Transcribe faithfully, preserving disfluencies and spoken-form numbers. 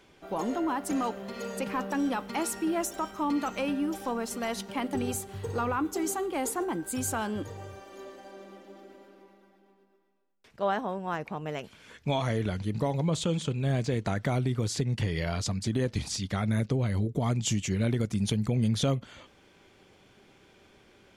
廣東話節目，即刻登入 sbs.com.au forward slash Cantonese， 瀏覽最新嘅新聞資訊。各位好，我係鄺美玲，我係梁劍剛。咁啊，相信呢，即係大家呢個星期啊，甚至呢一段時間呢，都係好關注住咧呢個電信供應商